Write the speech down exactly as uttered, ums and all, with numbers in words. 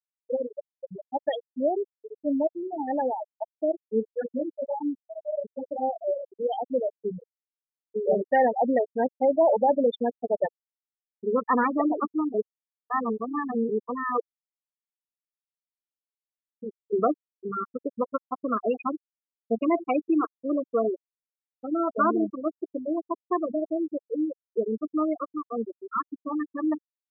خطأ كتير بيكون مبني على وعي أكتر والترجمة طبعا الفترة اللي هي قبل العشرينات، يعني فعلا قبل العشرينات حاجة وبعد العشرينات حاجة تانية. بالظبط أنا عايزة أقول أصلا فعلا جمع لأن أنا بس ما كنتش بخرج حتى مع أي حد، فكانت حياتي مقفولة شوية. فأنا بعد ما خلصت الكلية حتى بدأت أنزل إيه يعني كنت ناوية أصلا أنزل قعدت سنة كاملة